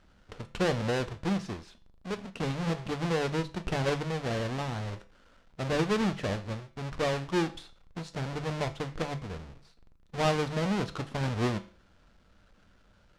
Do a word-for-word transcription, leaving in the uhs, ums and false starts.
have torn them all to pieces, but the king had given orders to carry them away alive, and over each of them, in twelve groups, was standing a knot of goblins, while as many as could find room